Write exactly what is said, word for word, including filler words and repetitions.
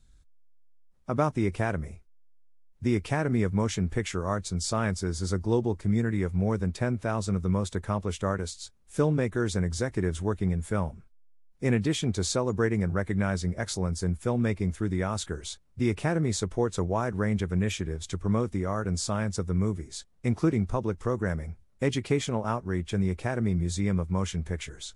About the Academy. The Academy of Motion Picture Arts and Sciences is a global community of more than ten thousand of the most accomplished artists, filmmakers and executives working in film. In addition to celebrating and recognizing excellence in filmmaking through the Oscars, the Academy supports a wide range of initiatives to promote the art and science of the movies, including public programming, educational outreach and the Academy Museum of Motion Pictures.